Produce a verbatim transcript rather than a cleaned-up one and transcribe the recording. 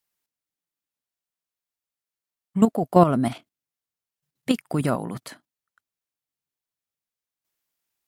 Luku kolme. Pikkujoulut.